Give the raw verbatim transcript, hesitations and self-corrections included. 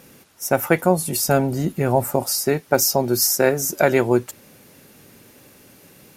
Sa fréquence du samedi est renforcée, passant de seize allers-retours.